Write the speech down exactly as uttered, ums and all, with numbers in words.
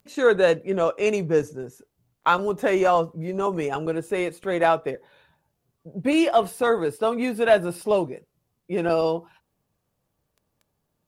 sure that, you know, any business, I'm going to tell y'all, you know me, I'm going to say it straight out there. Be of service. Don't use it as a slogan, you know.